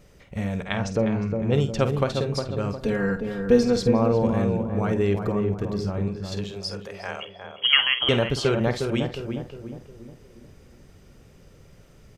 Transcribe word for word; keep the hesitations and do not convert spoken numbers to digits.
and asked them many tough questions about their business model and why they've gone with the design decisions that they have. An episode next week.